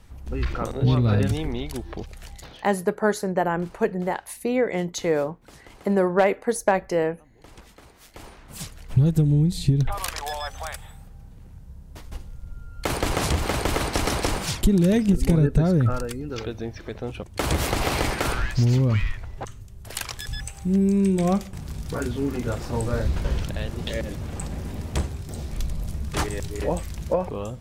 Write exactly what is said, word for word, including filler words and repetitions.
As the person that I'm putting that fear into, in the right perspective. Nós tomamos um tiro. Que lag esse cara tá, velho? duzentos e cinquenta no chão. Boa. Hum, ó. Mais um ligação, velho. É, é. Ó, ó.